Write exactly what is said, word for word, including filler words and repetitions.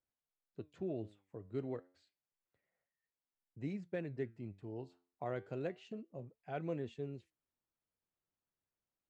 the tools for good works. These Benedictine tools are a collection of admonitions